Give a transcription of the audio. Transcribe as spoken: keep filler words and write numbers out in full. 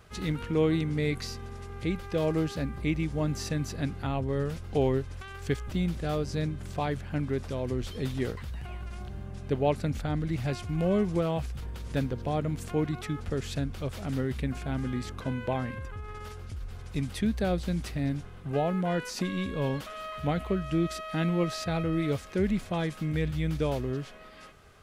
Employee makes eight dollars and eighty-one cents an hour or fifteen thousand five hundred dollars a year. The Walton family has more wealth than the bottom forty-two percent of American families combined. In two thousand ten, Walmart C E O Michael Dukes' annual salary of thirty-five million dollars